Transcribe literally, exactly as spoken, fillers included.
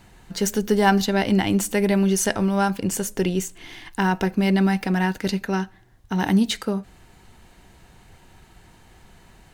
Často to dělám třeba i na Instagramu, že se omlouvám v Insta Stories a pak mi jedna moje kamarádka řekla, ale Aničko,